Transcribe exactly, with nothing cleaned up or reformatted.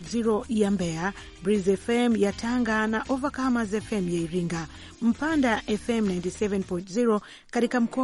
Zero ya Mbeya, Breeze F M ya Tanga na Overcomers F M ya Iringa, Mpanda F M ninety seven point zero katika mkoa